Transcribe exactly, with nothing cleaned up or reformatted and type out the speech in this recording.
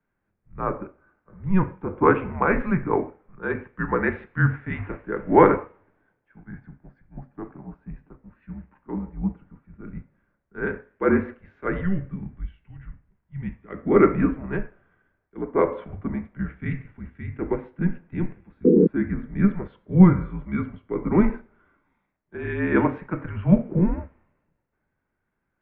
Nada. A minha tatuagem mais legal, né, que permanece perfeita até agora, deixa eu ver se eu consigo mostrar para vocês, está com filme por causa de outra que eu fiz ali. Né? Parece que saiu do, do estúdio agora mesmo, né? Ela está absolutamente perfeita, foi feita há bastante tempo, você consegue as mesmas cores, os mesmos padrões. É, ela cicatrizou com